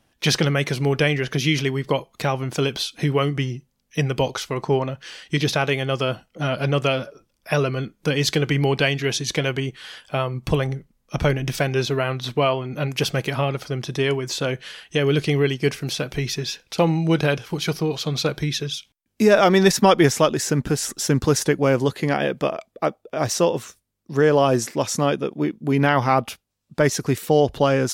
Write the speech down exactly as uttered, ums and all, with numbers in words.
just going to make us more dangerous, because usually we've got Calvin Phillips who won't be in the box for a corner. You're just adding another uh, another element that is going to be more dangerous. It's going to be um, pulling opponent defenders around as well, and, and just make it harder for them to deal with. So, yeah, we're looking really good from set pieces. Tom Woodhead, what's your thoughts on set pieces? Yeah, I mean, this might be a slightly simpl- simplistic way of looking at it, but I, I sort of realised last night that we, we now had basically four players